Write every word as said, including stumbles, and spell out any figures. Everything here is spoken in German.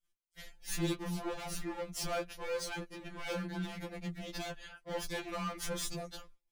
Fliegensimulation zeigt Reisen in den höher gelegenen Gebiete auf dem nahen Festland.